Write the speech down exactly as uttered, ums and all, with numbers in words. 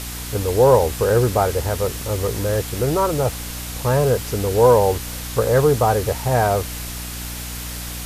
in the world for everybody to have a, a mansion. There's not enough planets in the world for everybody to have